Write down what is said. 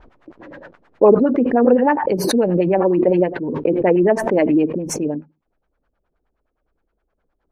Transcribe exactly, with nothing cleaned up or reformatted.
Ordutik aurrera ez zuen gehiago bidaiatu eta idazteari ekin zion.